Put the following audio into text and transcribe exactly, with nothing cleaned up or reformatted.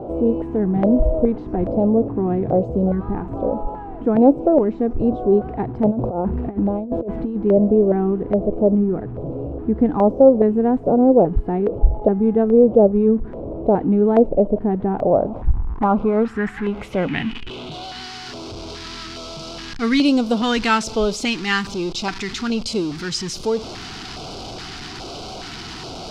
week's sermon, preached by Tim LaCroix, our senior pastor. Join us for worship each week at ten o'clock at nine fifty D N B Road, Ithaca, New York. You can also visit us on our website, w w w dot new life ithaca dot org. Now here's this week's sermon. A reading of the Holy Gospel of Saint Matthew, chapter twenty-two, verses fourteen.